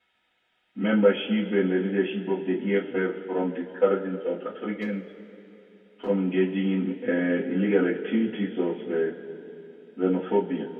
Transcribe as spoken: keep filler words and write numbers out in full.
membership and the leadership of the E F F from discouraging South Africans from engaging in uh, illegal activities of uh, xenophobia.